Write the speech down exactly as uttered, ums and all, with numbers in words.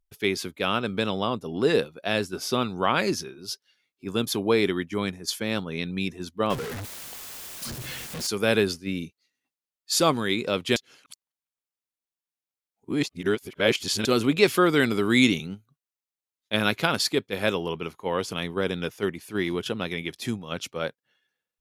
the face of God and been allowed to live. As the sun rises, he limps away to rejoin his family and meet his brother. And so that is the summary of Genesis. So as we get further into the reading, and I kind of skipped ahead a little bit, of course, and I read into thirty-three, which I'm not going to give too much, but